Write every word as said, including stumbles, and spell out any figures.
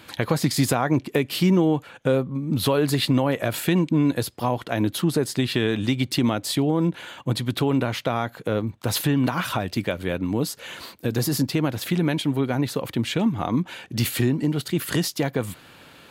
Herr Kostic, Sie sagen, Kino äh, soll sich neu erfinden. Es braucht eine zusätzliche Legitimation. Und Sie betonen da stark, äh, dass Film nachhaltiger werden muss. Äh, das ist ein Thema, das viele Menschen wohl gar nicht so auf dem Schirm haben. Die Filmindustrie frisst ja